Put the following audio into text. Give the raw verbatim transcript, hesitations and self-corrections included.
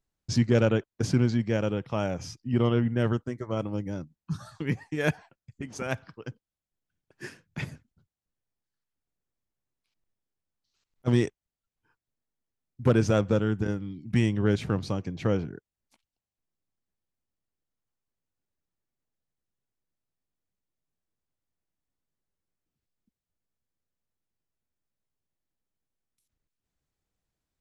As you get out of, as soon as you get out of class, you don't you never think about them again. Yeah, exactly. I mean, but is that better than being rich from sunken treasure?